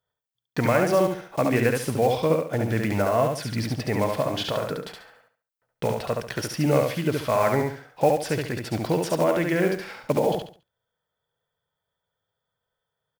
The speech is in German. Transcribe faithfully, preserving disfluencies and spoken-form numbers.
Gemeinsam haben wir letzte Woche ein Webinar zu diesem Thema veranstaltet. Dort hat Christina viele Fragen, hauptsächlich zum Kurzarbeitergeld, aber auch